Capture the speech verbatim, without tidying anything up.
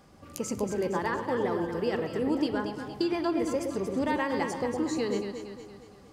que se completará con la auditoría retributiva y de donde se estructurarán las conclusiones